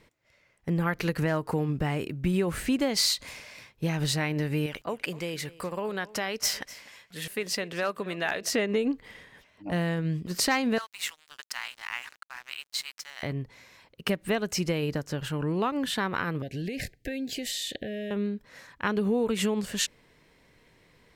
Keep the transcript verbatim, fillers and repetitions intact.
Een hartelijk welkom bij Biofides. Ja, we zijn er weer, ook in deze coronatijd. Dus Vincent, welkom in de uitzending. Um, het zijn wel bijzondere tijden eigenlijk waar we in zitten. En ik heb wel het idee dat er zo langzaamaan wat lichtpuntjes um, aan de horizon verschijnen.